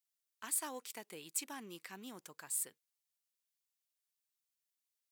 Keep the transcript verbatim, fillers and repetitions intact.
朝起きたて一番に髪を溶かす。